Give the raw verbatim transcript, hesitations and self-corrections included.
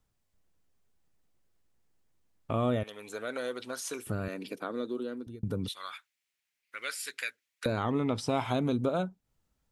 اه يعني من زمان وهي بتمثل، فيعني كانت عامله دور جامد جدا بصراحه. فبس كانت عامله نفسها حامل بقى،